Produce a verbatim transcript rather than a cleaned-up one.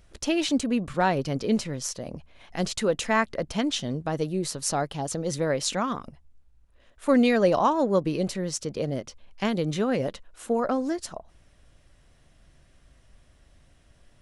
Temptation to be bright and interesting, and to attract attention by the use of sarcasm is very strong. For nearly all will be interested in it and enjoy it for a little.